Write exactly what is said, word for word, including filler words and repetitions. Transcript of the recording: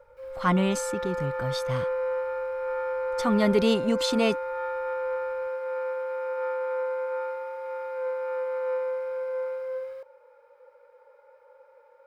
관을 쓰게 될 것이다. 청년들이 육신의